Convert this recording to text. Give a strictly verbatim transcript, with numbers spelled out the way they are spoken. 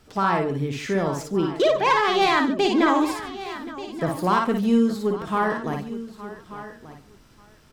ply with his shrill squeak. You bet I am, Big Nose! The flock of ewes would part like